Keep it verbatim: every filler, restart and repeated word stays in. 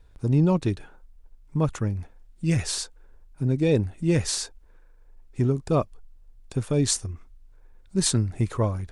Then he nodded, muttering, "Yes," and again, "Yes." He looked up, to face them. "Listen," he cried.